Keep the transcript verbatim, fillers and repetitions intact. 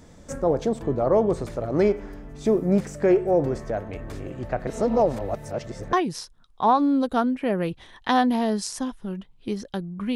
Лачинскую дорогу со стороны Сюникской области Армении. И как on the contrary, and has suffered his agreement.